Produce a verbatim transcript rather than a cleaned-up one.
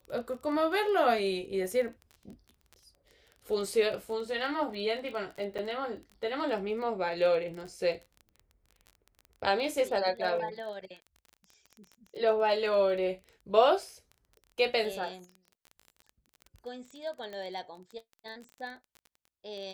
como verlo y, y decir, funcio, funcionamos bien, tipo, entendemos, tenemos los mismos valores, no sé. Para mí es esa Sí, la los clave. valores. Los valores. ¿Vos qué pensás? Eh, Coincido con lo de la confianza. eh,